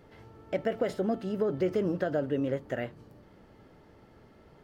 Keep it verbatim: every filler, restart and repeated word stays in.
È per questo motivo detenuta dal duemilatré.